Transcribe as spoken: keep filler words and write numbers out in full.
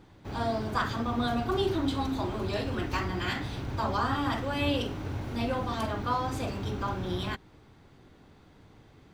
เอ่อจากคำประเมินมันก็มีคำชมของหนูเยอะอยู่เหมือนกันนะนะแต่ว่าด้วยนโยบายแล้วก็เศรษฐกิจตอนนี้